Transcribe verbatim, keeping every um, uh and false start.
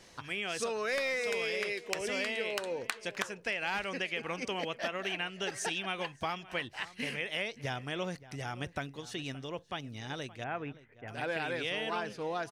Mío, eso, eso es, eso es, corillo. Eso es, eso es que se enteraron de que pronto me voy a estar orinando encima con Pamper. Que me, eh, ya, me los, ya me están consiguiendo los pañales, Gaby. Ya dale, me dale, eso va, eso va.